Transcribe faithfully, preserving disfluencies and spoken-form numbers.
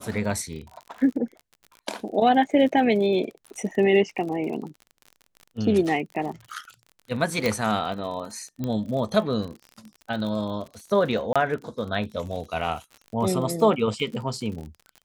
レガシー。終わらせるために進めるしかないよな。きりないから。いや、マジでさ、あの、もう、もう多分、あの、ストーリー終わることないと思うから、もうそのストーリー教えてほしいもん。